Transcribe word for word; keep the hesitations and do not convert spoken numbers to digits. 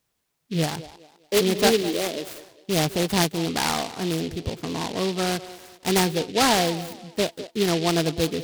Yeah. It and it's really a, is. Yeah, so you're talking about, I mean, people from all over. And as it was, the, you know, one of the biggest